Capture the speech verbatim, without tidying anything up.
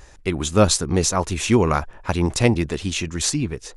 It was thus that Miss Altifiorla had intended that he should receive it.